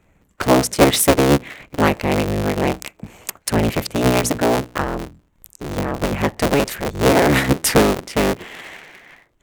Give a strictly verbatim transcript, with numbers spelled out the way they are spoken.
close to your city. Like I remember like twenty, fifteen years ago, um, yeah, we had to wait for a year to, to